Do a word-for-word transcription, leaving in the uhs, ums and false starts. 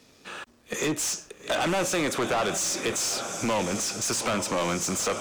It's, I'm not saying it's without its its moments, suspense moments and stuff